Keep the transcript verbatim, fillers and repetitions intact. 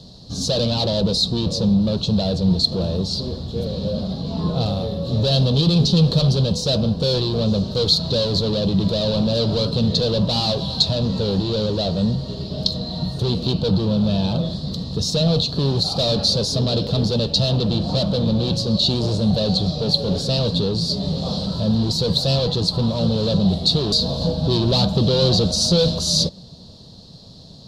setting out all the suites and merchandising displays. Uh, then the kneading team comes in at seven thirty when the first doughs are ready to go, and they're working till about ten thirty or eleven. Three people doing that. The sandwich crew starts as somebody comes in at ten to be prepping the meats and cheeses and vegetables for the sandwiches. And we serve sandwiches from only eleven to two. We lock the doors at six.